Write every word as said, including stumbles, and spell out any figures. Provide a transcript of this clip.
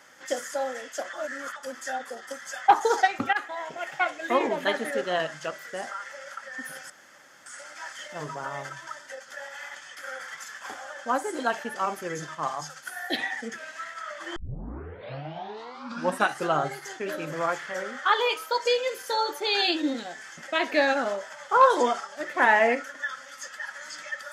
Just sorry, so oh my god, I can't believe oh, that. Oh, let's just do the jump step. Oh wow. Why does it look like his arms are in half? What's that glove? Who is he, Mariah Carey? Alex, stop being insulting! Bad girl. Oh, okay.